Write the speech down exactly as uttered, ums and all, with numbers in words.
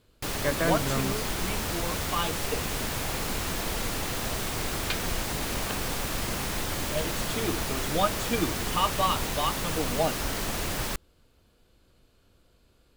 One, two, three, four, five, six. And it's two, so it's one, two. Top box, box number one.